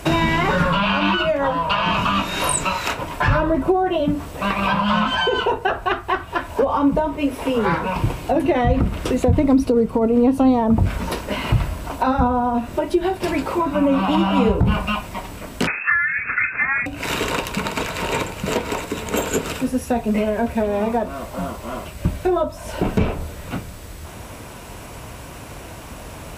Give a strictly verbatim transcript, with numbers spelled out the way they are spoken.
I'm here. I'm recording. Well, I'm dumping Steve. Okay. At least I think I'm still recording. Yes, I am. Uh, but you have to record when they eat you. Just a second here. Okay, I got Phillips.